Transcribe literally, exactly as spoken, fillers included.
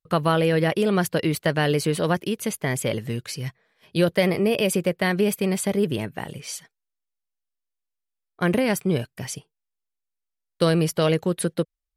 Ruokavalio ja ilmastoystävällisyys ovat itsestäänselvyyksiä, joten ne esitetään viestinnässä rivien välissä. Andreas nyökkäsi. Toimisto oli kutsuttu